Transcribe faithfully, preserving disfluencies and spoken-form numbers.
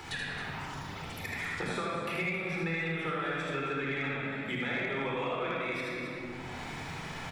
Some kings' names are mentioned at the beginning. You might know a lot about these.